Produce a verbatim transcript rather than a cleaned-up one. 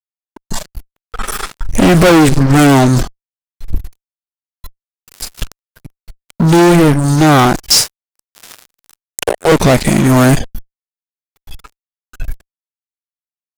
anybody's realm, believe it or not, look like it anyway.